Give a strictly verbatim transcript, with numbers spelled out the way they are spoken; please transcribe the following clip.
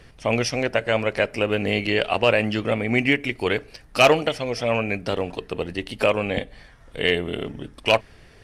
সঙ্গে সঙ্গে তাকে আমরা ক্যাথ ল্যাবে নিয়ে গিয়ে আবার অ্যানজিওগ্রাম ইমিডিয়েটলি করে কারণটা সঙ্গে সঙ্গে আমরা নির্ধারণ করতে পারি যে কী কারণে ক্লট